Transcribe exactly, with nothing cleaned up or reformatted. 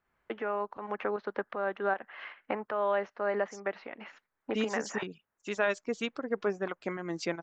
Yo con mucho gusto te puedo ayudar en todo esto de las inversiones y Sí, sí, finanzas. sí. Sí, sabes que sí, porque pues de lo que me mencionas